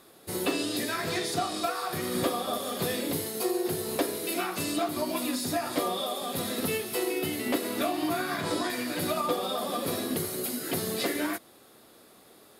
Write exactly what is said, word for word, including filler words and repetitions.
Can I get somebody coming? Not sucker when you sell. Don't mind praying to God. Can I